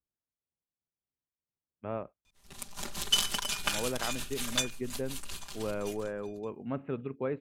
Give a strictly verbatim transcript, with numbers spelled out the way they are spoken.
اه، انا بقول لك عامل شيء مميز جدا و- و- و- وممثل الدور كويس.